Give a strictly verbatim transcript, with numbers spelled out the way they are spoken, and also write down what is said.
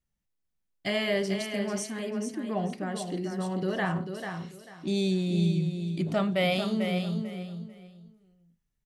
É, a gente tem um açaí muito bom que eu acho que eles vão adorar. E, e também